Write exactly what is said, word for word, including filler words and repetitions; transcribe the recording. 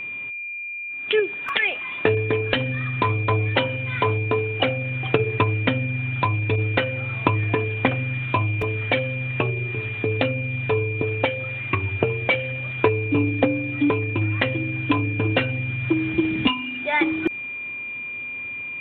two, three.